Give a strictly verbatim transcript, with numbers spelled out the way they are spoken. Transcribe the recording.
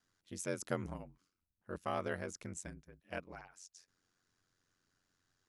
She says come home. Her father has consented, at last.